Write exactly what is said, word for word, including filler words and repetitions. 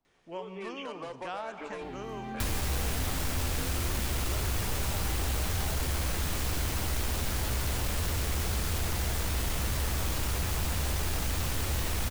Well, move. God can move.